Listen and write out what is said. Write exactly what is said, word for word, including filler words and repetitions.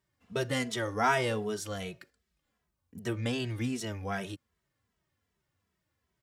But then Jiraiya was like the main reason why he